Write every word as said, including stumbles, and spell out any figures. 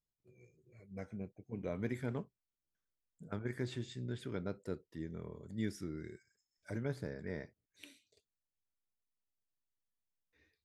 亡くなって、今度アメリカの、アメリカ出身の人がなったっていうのをニュースありましたよね。